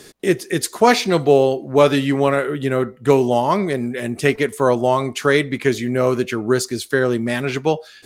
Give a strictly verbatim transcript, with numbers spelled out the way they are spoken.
it's it's questionable whether you want to, you know, go long and, and take it for a long trade because you know that your risk is fairly manageable.